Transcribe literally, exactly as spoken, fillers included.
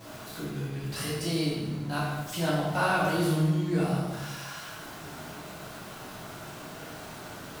que le, le traité n'a finalement pas résolu à